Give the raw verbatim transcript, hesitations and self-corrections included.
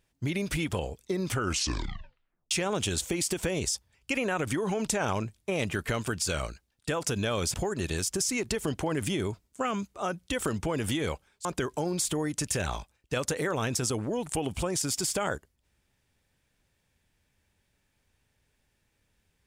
Meeting people in person. Challenges face-to-face. Getting out of your hometown and your comfort zone. Delta knows how important it is to see a different point of view from a different point of view. Want their own story to tell. Delta Airlines has a world full of places to start.